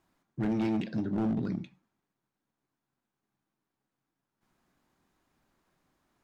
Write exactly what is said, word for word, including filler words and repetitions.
ringing and rumbling.